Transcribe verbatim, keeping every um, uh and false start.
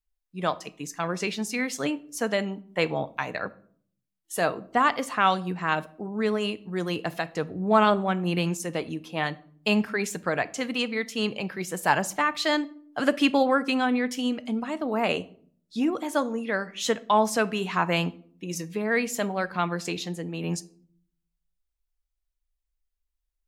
you don't take these conversations seriously, so then they won't either. So that is how you have really, really effective one-on-one meetings so that you can increase the productivity of your team, increase the satisfaction of the people working on your team. And by the way, you as a leader should also be having these very similar conversations and meetings